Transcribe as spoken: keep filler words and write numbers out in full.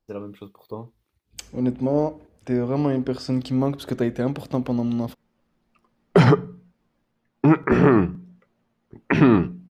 C'est la même chose pour toi? Honnêtement, t'es vraiment une personne qui me manque parce que t'as été important pendant mon enfance.